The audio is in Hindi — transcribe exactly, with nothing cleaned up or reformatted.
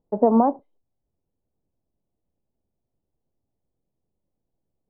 चम्मच।